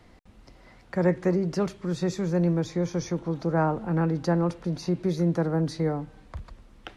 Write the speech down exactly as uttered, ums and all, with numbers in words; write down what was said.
Caracteritza els processos d'animació sociocultural, analitzant els principis d'intervenció.